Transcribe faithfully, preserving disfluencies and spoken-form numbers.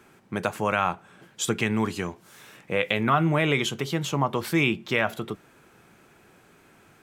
μεταφορά στο καινούριο. Ε, ενώ αν μου έλεγες ότι έχει ενσωματωθεί και αυτό το